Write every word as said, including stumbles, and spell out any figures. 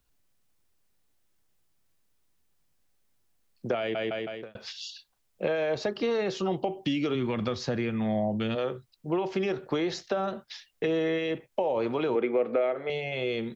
Dai, dai. Eh, sai che sono un po' pigro di guardare serie nuove. Volevo finire questa e poi volevo riguardarmi